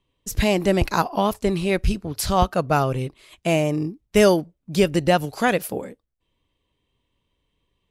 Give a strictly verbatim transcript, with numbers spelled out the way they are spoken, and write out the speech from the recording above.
This pandemic, I often hear people talk about it and they'll give the devil credit for it.